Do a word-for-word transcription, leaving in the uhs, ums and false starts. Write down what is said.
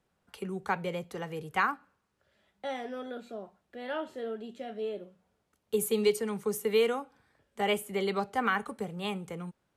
Che Luca abbia detto la verità? Eh, non lo so, però se lo dice è vero. E se invece non fosse vero? Daresti delle botte a Marco per niente, non